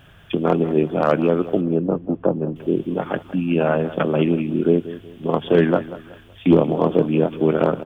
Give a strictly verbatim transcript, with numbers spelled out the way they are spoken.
en una necesaria recomiendan justamente las actividades al aire libre, no hacerlas si vamos a salir afuera